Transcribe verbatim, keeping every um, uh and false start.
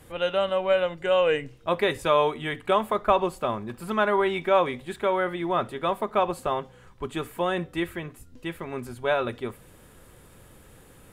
But I don't know where I'm going. Okay, so you're going for cobblestone. It doesn't matter where you go. You can just go wherever you want. You're going for cobblestone, but you'll find different different ones as well. Like you'll